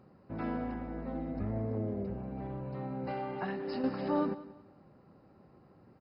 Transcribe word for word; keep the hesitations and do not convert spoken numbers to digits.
I took for